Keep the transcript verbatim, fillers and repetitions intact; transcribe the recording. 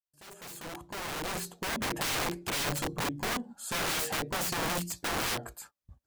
Ärzte versuchten möglichst unbeteiligt dazublicken, so als hätten sie nichts bemerkt.